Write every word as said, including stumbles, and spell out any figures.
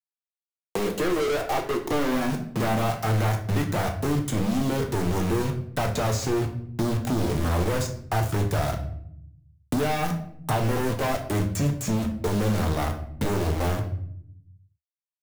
Nke were akụkọ ya gara aga dịka otu n'ime obodo kachasị ukwuu na West Africa, ya abụrụkwa etiti omenala Yoruba.